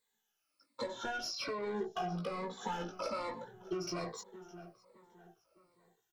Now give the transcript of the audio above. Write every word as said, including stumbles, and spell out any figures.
The first rule of Don't Fight Club is let's